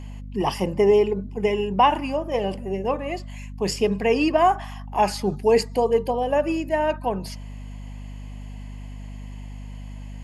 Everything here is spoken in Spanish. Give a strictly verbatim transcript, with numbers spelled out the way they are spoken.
la gente del, del barrio, de alrededores, pues siempre iba a su puesto de toda la vida, con